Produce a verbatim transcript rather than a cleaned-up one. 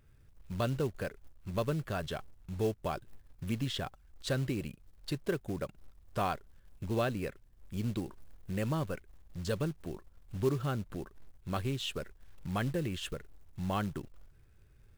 பந்தவ்கர், பவன்காஜா, போபால், விதிஷா, சந்தேரி, சித்ரகூடம், தார், குவாலியர், இந்தூர், நெமாவர், ஜபல்பூர், புர்ஹான்பூர், மகேஷ்வர், மண்டலேஸ்வர், மாண்டு.